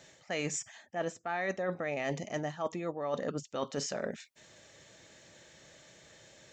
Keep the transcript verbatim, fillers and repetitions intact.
place that inspired their brand and the healthier world it was built to serve.